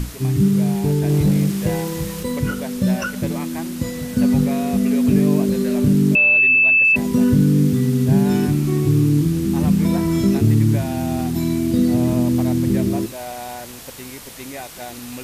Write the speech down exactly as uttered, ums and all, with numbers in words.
Jemaah juga saat ini sedang bertugas dan kita doakan semoga beliau-beliau ada dalam uh, lindungan kesehatan. Dan alhamdulillah nanti juga uh, para pejabat dan petinggi-petinggi akan